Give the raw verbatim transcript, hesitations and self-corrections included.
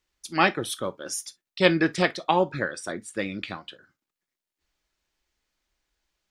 microscopist can detect all parasites they encounter.